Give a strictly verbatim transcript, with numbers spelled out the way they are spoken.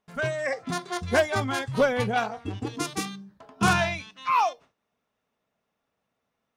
ella me cuela. Ay, oh.